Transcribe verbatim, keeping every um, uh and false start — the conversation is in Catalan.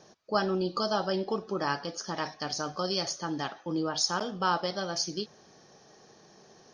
Quan Unicode va incorporar aquests caràcters al codi estàndard universal va haver de decidir com fer-ho.